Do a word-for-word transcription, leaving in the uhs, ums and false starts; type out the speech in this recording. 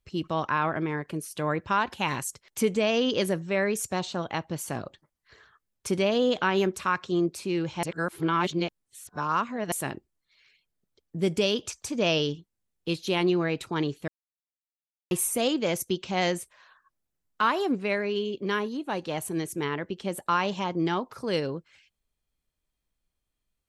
People, Our American Story podcast. Today is a very special episode. Today, I am talking to Heather Svaherson. The date today is January twenty-third. I say this because I am very naive, I guess, in this matter, because I had no clue